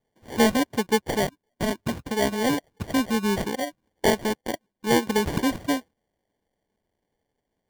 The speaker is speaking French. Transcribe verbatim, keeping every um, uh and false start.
Faisant des traits en partenariat privilégié avec l'anglicisme